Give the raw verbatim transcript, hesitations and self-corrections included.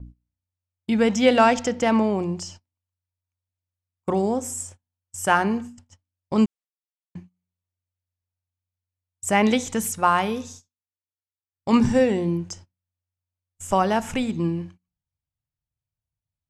Über dir leuchtet der Mond, groß, sanft und sein Licht ist weich, umhüllend, voller Frieden.